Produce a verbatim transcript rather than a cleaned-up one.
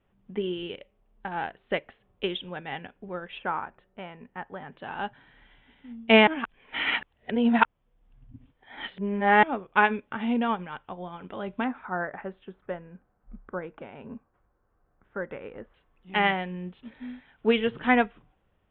the uh, six Asian women were shot in Atlanta. Mm-hmm. And I'm, I know I'm not alone, but like my heart has just been breaking for days. Yeah. And mm-hmm. we just kind of